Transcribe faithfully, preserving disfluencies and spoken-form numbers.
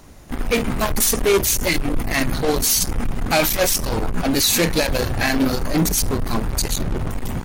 It participates in and hosts al fresco, a district-level annual interschool competition.